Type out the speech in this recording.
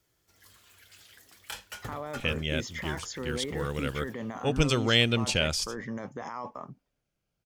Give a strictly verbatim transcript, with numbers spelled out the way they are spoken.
However, Ken, yeah, these tracks your, were your later score or whatever. Opens a random chest version of the album.